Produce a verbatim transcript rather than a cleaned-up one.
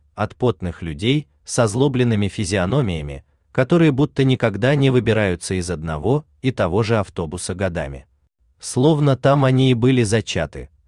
от потных людей с озлобленными физиономиями, которые будто никогда не выбираются из одного и того же автобуса годами. Словно там они и были зачаты,